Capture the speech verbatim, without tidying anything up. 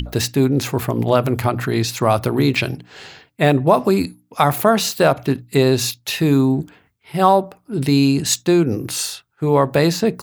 The students were from eleven countries throughout the region. And what we, our first step is to help the students who are basically